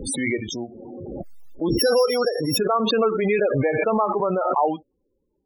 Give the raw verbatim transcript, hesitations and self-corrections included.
സ്വീകരിച്ചു. ഉച്ചകോടിയുടെ വിശദാംശങ്ങൾ പിന്നീട് വ്യക്തമാക്കുമെന്ന്